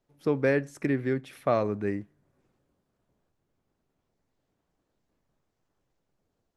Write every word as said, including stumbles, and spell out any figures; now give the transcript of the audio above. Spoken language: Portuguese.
souber descrever, eu te falo daí.